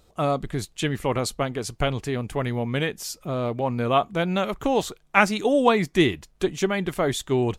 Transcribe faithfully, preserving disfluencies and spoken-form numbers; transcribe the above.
uh, because Jimmy Floyd-Husbank gets a penalty on twenty-one minutes, uh, one nil up. Then, uh, of course, as he always did, Jermaine Defoe scored.